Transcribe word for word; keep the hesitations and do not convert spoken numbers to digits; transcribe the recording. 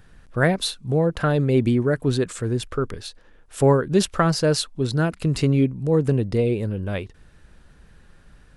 Perhaps more time may be requisite for this purpose, for this process was not continued more than a day and a night.